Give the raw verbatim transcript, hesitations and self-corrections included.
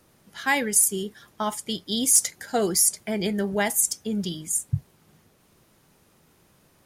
Piracy off the East Coast and in the West Indies.